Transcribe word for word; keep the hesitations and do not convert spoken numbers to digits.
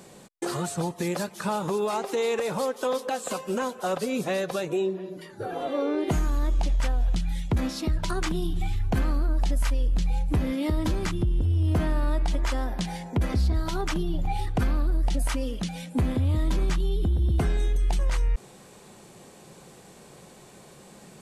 आंखों पे रखा हुआ तेरे होठों का सपना अभी है वहीं, रात का नशा अभी आँख से गया नहीं, रात का नशा अभी आँख से गया नहीं।